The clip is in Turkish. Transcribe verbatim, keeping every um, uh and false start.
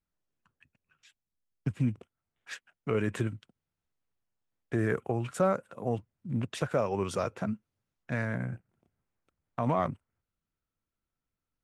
Öğretirim. Ee, olta ol- mutlaka olur zaten. Ee, ama